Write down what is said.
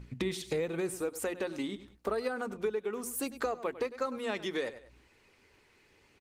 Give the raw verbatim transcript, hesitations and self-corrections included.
Dish Airways website ಅಲ್ಲಿ ಪ್ರಯಾಣದ ಬೆಲೆಗಳು ಸಿಕ್ಕಾಪಟ್ಟೆ ಕಮ್ಮಿ ಆಗಿವೆ.